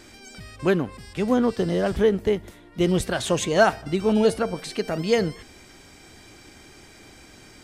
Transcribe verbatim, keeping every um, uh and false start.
Bueno, qué bueno tener al frente de nuestra sociedad, digo nuestra porque es que también